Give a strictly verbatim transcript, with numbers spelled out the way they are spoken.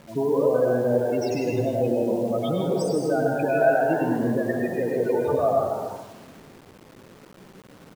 وركز في هذا المجموع السوداني كالعديد من المدارس الأخرى.